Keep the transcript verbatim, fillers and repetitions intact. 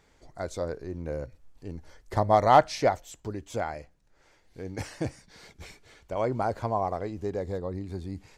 altså en, en kammeratschaftspolizei. En der var ikke meget kammerateri i det der, kan jeg godt hilse at sige.